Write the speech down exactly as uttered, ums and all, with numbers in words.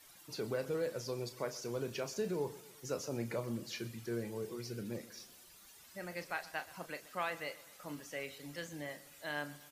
to weather it as long as prices are well adjusted, or is that something governments should be doing, or, or is it a mix? I think that goes back to that public-private conversation, doesn't it? Um,